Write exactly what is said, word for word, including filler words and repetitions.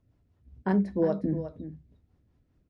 Antworten. Antworten.